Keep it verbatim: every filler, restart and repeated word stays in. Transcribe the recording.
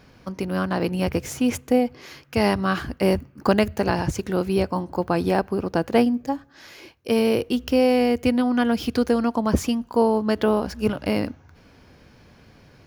continuidad, una avenida que existe, que además eh, conecta la ciclovía con Copayapo y Ruta treinta, eh, y que tiene una longitud de uno coma cinco metros, eh,